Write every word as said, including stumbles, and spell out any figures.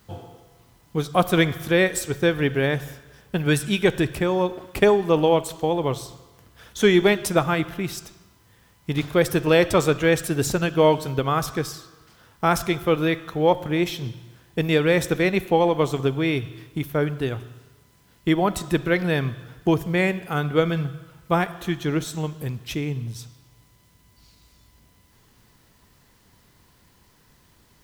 was uttering threats with every breath and was eager to kill, kill the Lord's followers. So he went to the high priest. He requested letters addressed to the synagogues in Damascus, asking for their cooperation in the arrest of any followers of the way he found there. He wanted to bring them, both men and women, back to Jerusalem in chains.